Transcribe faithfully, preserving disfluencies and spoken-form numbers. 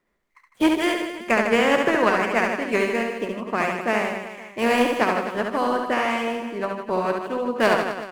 其实感觉对我来讲是有一个情怀在，因为小时候在吉隆坡住的